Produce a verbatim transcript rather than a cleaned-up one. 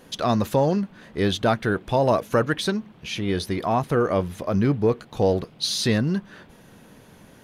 On the phone is Doctor Paula Fredrickson. She is the author of a new book called Sin.